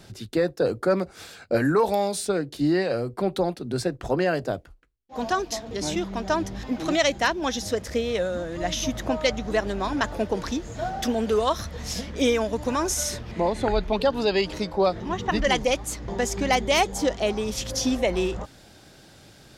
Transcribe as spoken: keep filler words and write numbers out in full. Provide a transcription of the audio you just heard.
Étiquette comme euh, Laurence qui est euh, contente de cette première étape. Contente, bien sûr, contente. Une première étape, moi je souhaiterais euh, la chute complète du gouvernement, Macron compris, tout le monde dehors, et on recommence. Bon, sur votre pancarte, vous avez écrit quoi ? Moi je parle Dites-nous. de la dette, parce que la dette, elle est fictive, elle est...